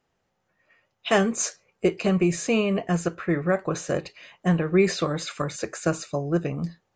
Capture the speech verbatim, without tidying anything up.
Hence, it can be seen as a prerequisite and a resource for successful living.